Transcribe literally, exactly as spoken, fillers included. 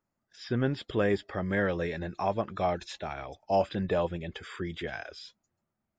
Simmons plays primarily in an avant-garde style, often delving into free jazz.